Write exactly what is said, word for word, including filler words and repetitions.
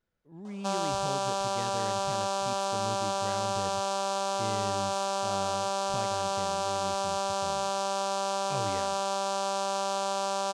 really holds it together and kind of keeps the movie grounded is uh, Qui-Gon Jinn and Liam Neeson's performance. Oh yeah.